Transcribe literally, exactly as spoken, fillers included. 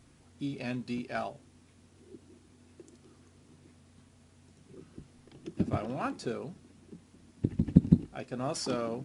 E N D L. If I want to, I can also